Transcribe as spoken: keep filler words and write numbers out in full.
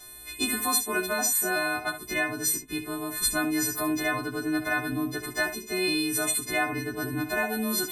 И какво според вас, ако трябва да се пипа в основния закон, трябва да бъде направено от депутатите и изобщо трябва ли да бъде направено?